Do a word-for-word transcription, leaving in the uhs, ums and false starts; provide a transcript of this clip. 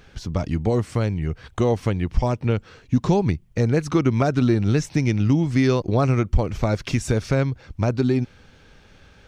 it's about your boyfriend, your girlfriend, your partner, you call me. And let's go to Madeleine, listening in Louisville, one hundred point five Kiss F M. Madeleine.